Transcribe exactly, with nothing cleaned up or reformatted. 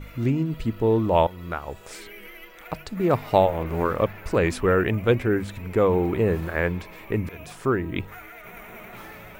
Lean people, long mouths. Ought to be a hall or a place where inventors can go in and invent free.